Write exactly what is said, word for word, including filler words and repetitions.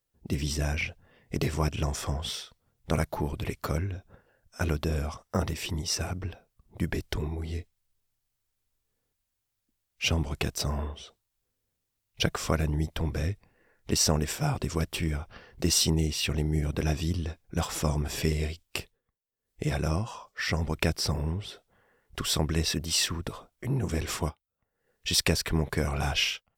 des visages et des voix de l'enfance, dans la cour de l'école, à l'odeur indéfinissable du béton mouillé. Chambre quatre cent onze. Chaque fois la nuit tombait, laissant les phares des voitures dessiner sur les murs de la ville leurs formes féeriques. Et alors, chambre quatre cent onze, tout semblait se dissoudre une nouvelle fois, jusqu'à ce que mon cœur lâche